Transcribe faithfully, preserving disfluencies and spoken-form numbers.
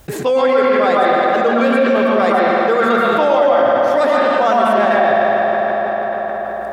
The authority of Christ and the wisdom of Christ. There was a thorn crushed upon his head.